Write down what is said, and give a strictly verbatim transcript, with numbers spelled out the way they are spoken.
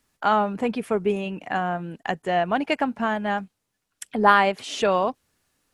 Um, thank you for being um, at the Monica Campana live show.